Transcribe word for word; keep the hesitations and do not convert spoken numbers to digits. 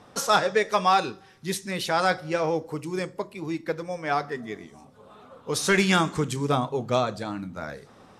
साहिब कमाल जिसने इशारा किया हो खजूरें पकी हुई कदमों में आके गिरी हो, वो सड़ियां खजूरां उगा जानदा है।